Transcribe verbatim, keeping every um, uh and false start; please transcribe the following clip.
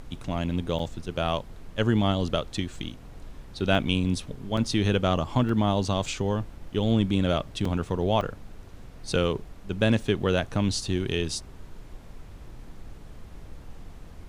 decline in the Gulf is about, every mile is about two feet. So that means once you hit about one hundred miles offshore, you'll only be in about two hundred foot of water. So the benefit where that comes to is